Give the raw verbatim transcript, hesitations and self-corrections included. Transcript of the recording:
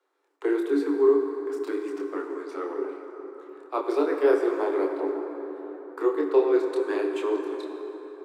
Pero estoy seguro que estoy listo para comenzar a volar. A pesar de que haya sido un mal rato, creo que todo esto me ha hecho